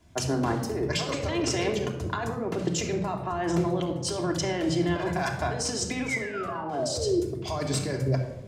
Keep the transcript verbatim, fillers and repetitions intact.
I smell mine too. Okay, thanks, Sam. I grew up with the chicken pot pies and the little silver tins, you know. This is beautifully balanced. The pie just gave me a